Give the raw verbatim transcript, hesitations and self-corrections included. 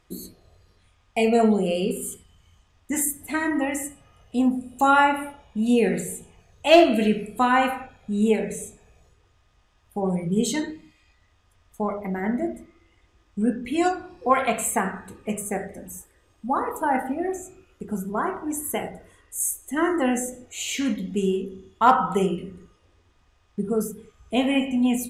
evaluates the standards in five years, every five years, for revision, for amended, repeal, or accept, acceptance. Why five years? Because like we said, standards should be updated, because everything is